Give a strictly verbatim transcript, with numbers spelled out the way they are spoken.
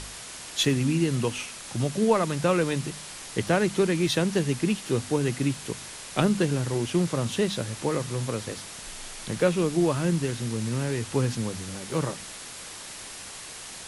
se divide en dos. Como Cuba, lamentablemente, está la historia que dice antes de Cristo, después de Cristo, antes de la Revolución Francesa, después de la Revolución Francesa. En el caso de Cuba, antes del cincuenta y nueve, después del cincuenta y nueve. Qué horror.